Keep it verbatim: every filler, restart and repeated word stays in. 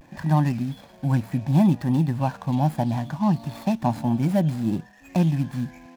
dans le lit, où elle fut bien étonnée de voir comment sa mère grand était faite en son déshabillé. Elle lui dit